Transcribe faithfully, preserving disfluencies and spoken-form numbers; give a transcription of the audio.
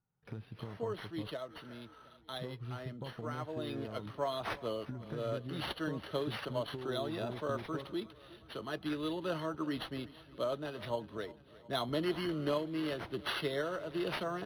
of course, reach out to me. I, I am traveling across the, the eastern coast of Australia for our first week, so it might be a little bit hard to reach me, but other than that, it's all great. Now, many of you know me as the chair of E S R N.